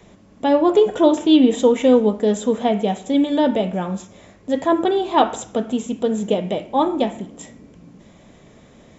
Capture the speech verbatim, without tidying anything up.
by working closely with social workers who have their similar backgrounds the company helps participants get back on their feet